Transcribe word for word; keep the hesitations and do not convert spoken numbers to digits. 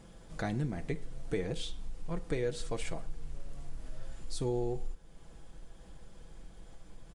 kinematic pairs, or pairs for short. So